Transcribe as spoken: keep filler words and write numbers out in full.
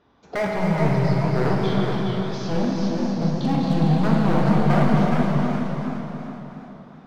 Starting